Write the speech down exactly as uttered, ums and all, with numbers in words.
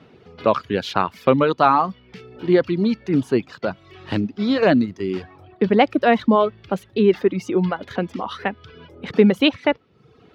Doch wie schaffen wir das? Liebe Mitinsekten, habt ihr eine Idee? Überlegt euch mal, was ihr für unsere Umwelt machen könnt. Ich bin mir sicher,